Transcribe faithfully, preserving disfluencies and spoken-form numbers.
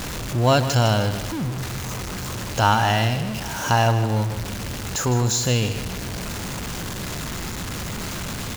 What do I have to say?